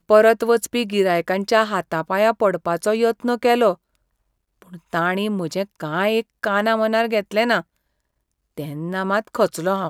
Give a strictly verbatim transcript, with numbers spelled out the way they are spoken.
परत वचपी गिरायकांच्या हातापांयां पडपाचो यत्न केलो, पूण तांणी म्हजें कांय एक कानामनार घेतलें ना तेन्ना मात खचलों हांव.